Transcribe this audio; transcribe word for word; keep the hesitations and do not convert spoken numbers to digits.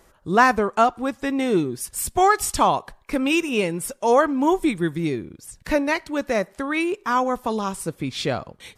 Lather up with the news, sports talk, comedians, or movie reviews. Connect with that three-hour philosophy show.